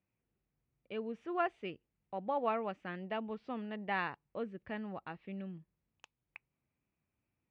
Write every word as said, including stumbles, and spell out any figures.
Ewusiwa se ɔbɔware wɔ Sanda bosom no da a odzi kan wɔ afe no mu.